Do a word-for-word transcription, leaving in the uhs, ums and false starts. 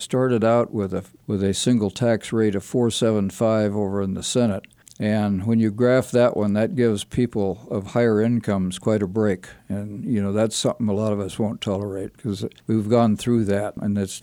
started out with a with a single tax rate of four seventy-five over in the Senate. And when you graph that one, that gives people of higher incomes quite a break. And, you know, that's something a lot of us won't tolerate because we've gone through that, and it's